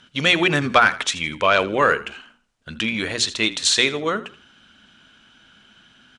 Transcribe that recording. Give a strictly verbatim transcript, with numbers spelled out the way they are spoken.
You may win him back to you by a word. And do you hesitate to say the word?